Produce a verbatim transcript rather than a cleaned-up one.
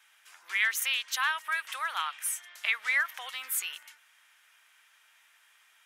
Rear seat child-proof door locks. A rear folding seat.